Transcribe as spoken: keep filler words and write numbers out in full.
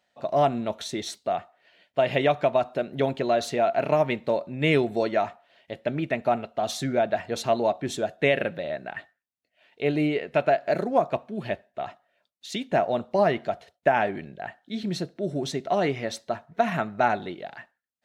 annoksista, tai he jakavat jonkinlaisia ravintoneuvoja, että miten kannattaa syödä, jos haluaa pysyä terveenä. Eli tätä ruokapuhetta, sitä on paikat täynnä. Ihmiset puhuu siitä aiheesta vähän väliä.